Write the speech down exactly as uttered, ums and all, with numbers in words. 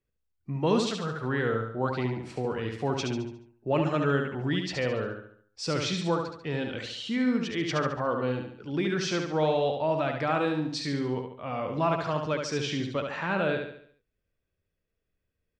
most of her career working for a Fortune one hundred retailer. So she's worked in a huge H R department, leadership role, all that, got into uh, a lot of complex issues, but had a